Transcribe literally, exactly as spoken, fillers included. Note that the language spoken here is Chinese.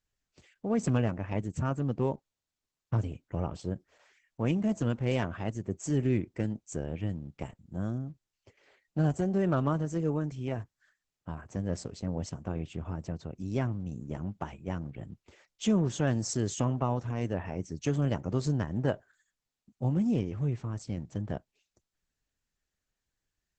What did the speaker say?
为什么两个孩子差这么多？到底罗老师，我应该怎么培养孩子的自律跟责任感呢？那针对妈妈的这个问题啊，啊，真的，首先我想到一句话，叫做一样米养百样人。就算是双胞胎的孩子，就算两个都是男的，我们也会发现，真的